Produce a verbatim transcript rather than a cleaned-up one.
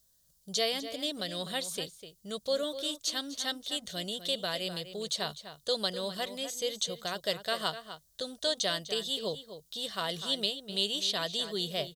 जयंत ने मनोहर से नुपुरों की छम छम की ध्वनि के बारे में पूछा, तो मनोहर ने सिर झुकाकर कहा, तुम तो जानते ही हो कि हाल ही में मेरी शादी हुई है।